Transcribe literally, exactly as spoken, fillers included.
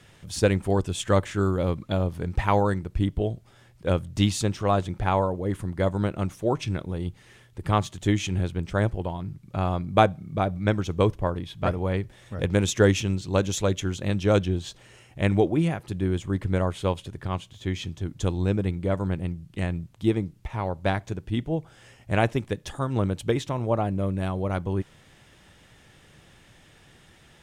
of setting forth a structure of, of empowering the people, of decentralizing power away from government. Unfortunately, the Constitution has been trampled on um, by by members of both parties, by right. the way, right. administrations, legislatures, and judges. And what we have to do is recommit ourselves to the Constitution, to, to limiting government and, and giving power back to the people. And I think that term limits, based on what I know now, what I believe,